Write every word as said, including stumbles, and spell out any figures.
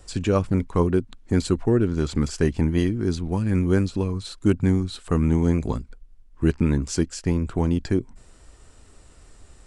Usage often quoted in support of this mistaken view is one in Winslow's Good News from New England, written in sixteen twenty-two.